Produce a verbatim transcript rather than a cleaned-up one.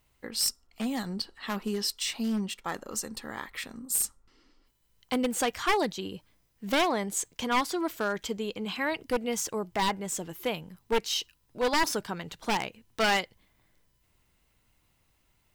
and how he is changed by those interactions. And in psychology, valence can also refer to the inherent goodness or badness of a thing, which will also come into play, but